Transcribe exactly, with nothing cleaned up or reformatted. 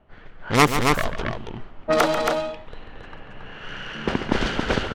I have a problem.